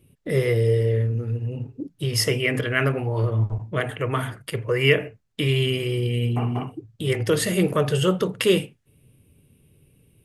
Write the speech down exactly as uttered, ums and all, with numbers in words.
eh, y seguía entrenando como, bueno, lo más que podía. Y, y entonces en cuanto yo toqué